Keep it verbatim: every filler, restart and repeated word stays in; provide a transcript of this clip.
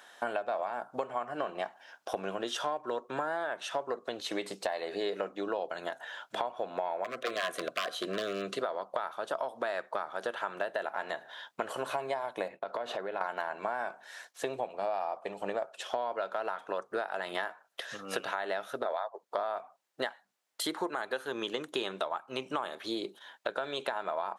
แล้วแบบว่าบนท้องถนนเนี่ยผมเป็นคนที่ชอบรถมากชอบรถเป็นชีวิตจิตใจเลยพี่รถยุโรปอะไรเงี้ยเพราะผมมองว่ามันเป็นงานศิลปะชิ้นนึงที่แบบว่ากว่าเขาจะออกแบบกว่าเขาจะทำได้แต่ละอันเนี่ยมันค่อนข้างยากเลยแล้วก็ใช้เวลานานมากซึ่งผมก็เป็นคนที่แบบชอบแล้วก็รักรถด้วยอะไรเงี้ยสุดท้ายแล้วคือแบบว่าผมก็เนี่ยที่พูดมาก็คือมีเล่นเกมแต่ว่านิดหน่อยอ่ะพี่แล้วก็มีการแบบว่า